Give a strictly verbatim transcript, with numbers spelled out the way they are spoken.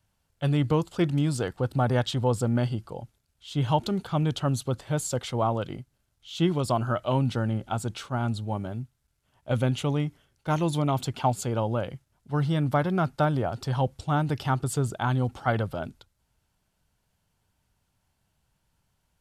And they both played music with Mariachi Voz in Mexico. She helped him come to terms with his sexuality. She was on her own journey as a trans woman. Eventually, Carlos went off to Cal State L A, where he invited Natalia to help plan the campus's annual Pride event.